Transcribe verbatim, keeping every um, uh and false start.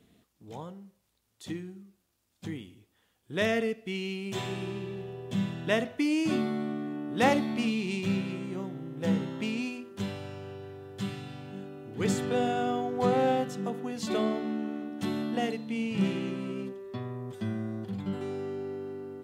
One, two, three. Let it be, let it be, let it be, oh, let it be. Whisper words of wisdom, let it be.